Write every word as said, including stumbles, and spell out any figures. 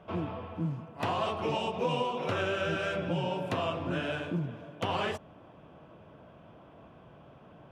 Ako Bohem